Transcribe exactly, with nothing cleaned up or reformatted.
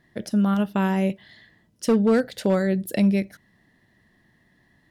to modify, to work towards and get